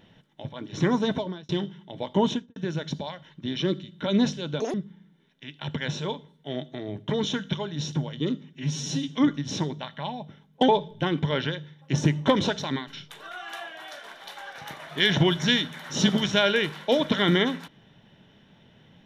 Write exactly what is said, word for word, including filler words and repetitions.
On va prendre des séances d'information, on va consulter des experts, des gens qui connaissent le domaine, et après ça, on, on consultera les citoyens, et si eux, ils sont d'accord, on va dans le projet, et c'est comme ça que ça marche. Et je vous le dis, si vous allez autrement,